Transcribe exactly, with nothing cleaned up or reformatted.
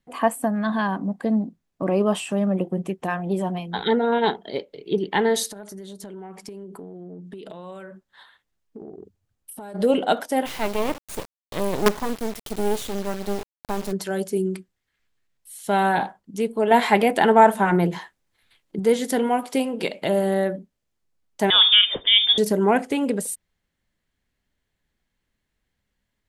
حاسة انها ممكن قريبة شوية من اللي كنتي بتعمليه زمان؟ انا انا اشتغلت ديجيتال ماركتينج وبي ار، فدول اكتر حاجات، وكونتنت كرييشن برضو، كونتنت رايتنج. فدي كلها حاجات انا بعرف اعملها. الديجيتال ماركتينج آه، تمام، ديجيتال ماركتينج بس